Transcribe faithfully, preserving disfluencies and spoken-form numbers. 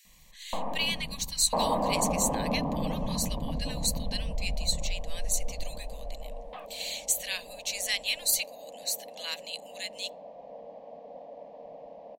Prije nego što su ga ukrajinske snage ponovno oslobodile u studenom dvije tisuće dvadeset druge. godine. Strahujući za njenu sigurnost, glavni urednik